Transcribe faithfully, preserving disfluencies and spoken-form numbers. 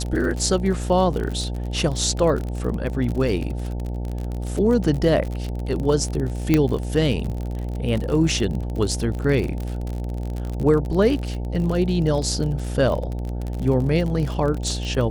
spirits of your fathers shall start from every wave. For the deck, it was their field of fame, and ocean was their grave. Where Blake and mighty Nelson fell, your manly hearts shall